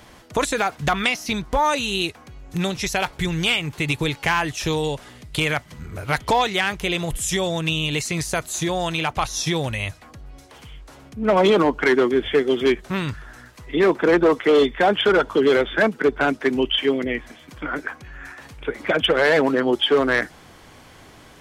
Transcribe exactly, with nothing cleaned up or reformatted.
forse da, da Messi in poi non ci sarà più niente di quel calcio che ra- raccoglie anche le emozioni, le sensazioni, la passione. No, io non credo che sia così. Mm. Io credo che il calcio raccoglierà sempre tante emozioni. Il calcio è un'emozione